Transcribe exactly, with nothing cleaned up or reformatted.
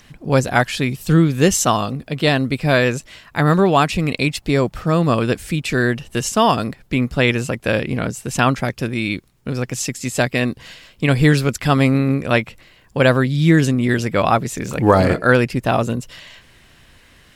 was actually through this song, again, because I remember watching an H B O promo that featured this song being played as like the, you know, as the soundtrack to the, it was like a sixty second, you know, here's what's coming, like whatever, years and years ago. Obviously, it was like right. early two thousands.